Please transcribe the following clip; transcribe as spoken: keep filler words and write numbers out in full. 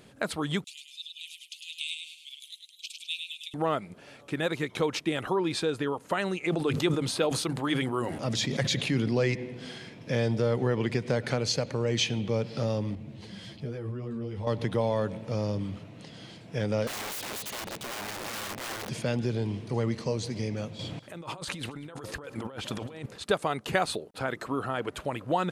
That's where you run. Connecticut coach Dan Hurley says they were finally able to give themselves some breathing room. Obviously executed late, and uh, we're able to get that kind of separation, but um, you know, they were really, really hard to guard. Um, and I defended and the way we closed the game out. And the Huskies were never threatened the rest of the way. Stefan Kessel tied a career high with twenty-one.